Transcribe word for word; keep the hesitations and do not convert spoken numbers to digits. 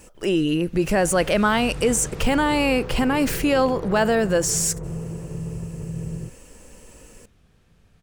because like, am I, is, can I, can I feel whether the